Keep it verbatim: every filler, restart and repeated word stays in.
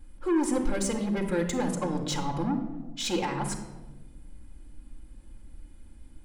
"Who is the person he referred to as Old Chobham?" she asked.